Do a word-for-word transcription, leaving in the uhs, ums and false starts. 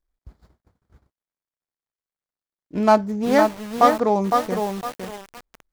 на две погромче